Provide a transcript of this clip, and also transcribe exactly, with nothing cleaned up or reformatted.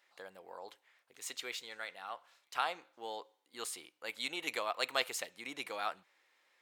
there in the world, like the situation you're in right now, time will, you'll see. Like, you need to go out, like Micah said, you need to go out and